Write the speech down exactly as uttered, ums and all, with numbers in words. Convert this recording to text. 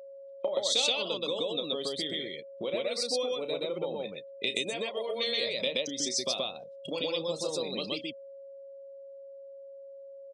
Or a shot on the goal in the first period. Whatever the sport, whatever the moment. It's never ordinary at Bet three sixty-five. twenty-one plus only. Must be